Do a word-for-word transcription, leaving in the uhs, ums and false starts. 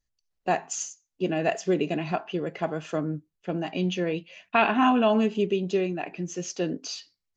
that's, you know, that's really going to help you recover from from that injury. How, how long have you been doing that consistent